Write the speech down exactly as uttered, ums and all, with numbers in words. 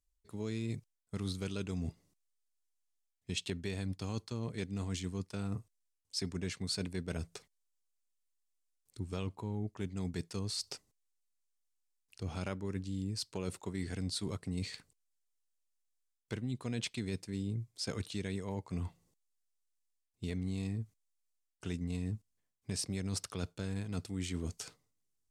Sekvoji růst vedle domu. Ještě během tohoto jednoho života si budeš muset vybrat tu velkou klidnou bytost, to harabordí z polévkových hrnců a knih. První konečky větví se otírají o okno. Jemně, klidně, nesmírnost klepe na tvůj život.